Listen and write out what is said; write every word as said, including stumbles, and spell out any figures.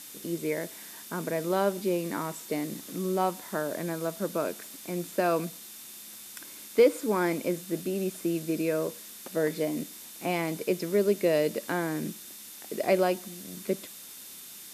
easier. Uh, but I love Jane Austen, love her, and I love her books. And so this one is the B B C video version, and it's really good. Um, I like the